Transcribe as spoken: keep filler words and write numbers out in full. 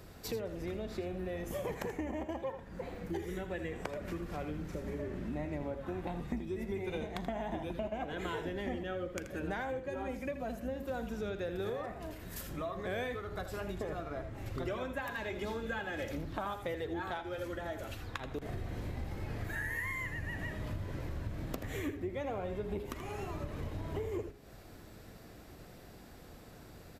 Shrubs, you know, shameless. पूर्ण पणे वरतून खालून सगळे. नाही नाही वरतून खालून तुझेच मित्र. नाही माझे नाही, मी नाही ओळखत. नाही ओळखत मग इकडे बसलोच तू आमच्या सोबत. हॅलो ब्लॉग में कचरा नीचे डाल रहा है. घेऊन जाणार आहे घेऊन जाणार आहे. हा पहिले उठा. कुठे आहे का? ठीक आहे ना माझं.